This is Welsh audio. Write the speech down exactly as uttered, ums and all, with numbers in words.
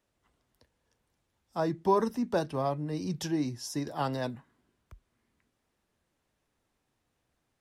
Ai bwrdd i bedwar neu i dri sydd angen?